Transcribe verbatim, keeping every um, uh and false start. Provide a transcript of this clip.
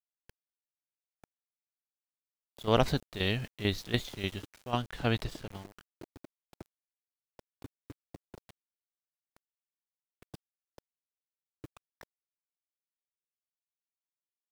So what I have to do is literally just try and carry this along.